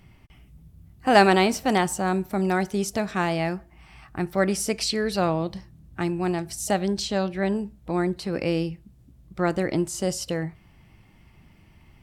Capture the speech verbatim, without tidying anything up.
Hello, my name is Vanessa. I'm from Northeast Ohio. I'm forty-six years old. I'm one of seven children born to a brother and sister.